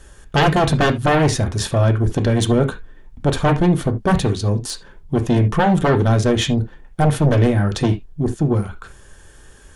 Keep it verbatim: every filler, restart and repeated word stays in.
I go to bed very satisfied with the day's work, but hoping for better results with the improved organisation and familiarity with the work.